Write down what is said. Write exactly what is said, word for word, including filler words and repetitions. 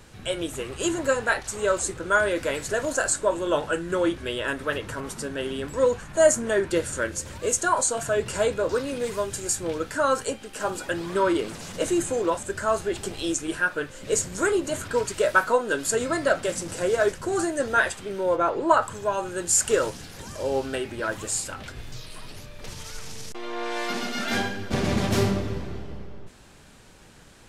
anything. Even going back to the old Super Mario games, levels that scroll along annoyed me, and when it comes to Melee and Brawl, there's no difference. It starts off okay, but when you move on to the smaller cars, it becomes annoying. If you fall off the cars, which can easily happen, it's really difficult to get back on them, so you end up getting K O'd, causing the match to be more about luck rather than skill. Or maybe I just suck.